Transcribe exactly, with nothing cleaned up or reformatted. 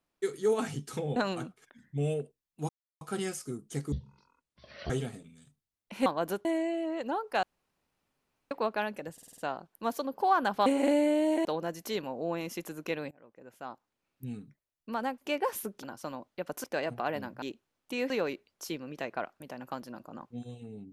よ弱いと、あ、うん。もうわかりやすく客入らへんね。変なのはずっと、えー、なんかよくわからんけどさ、まあそのコアなファン、えー、と同じチームを応援し続けるんやろうけどさ、うん。まあだけが好きな、その、やっぱつってはやっぱあれなんかいいっていう強いチームみたいから、みたいな感じなんかな。うん。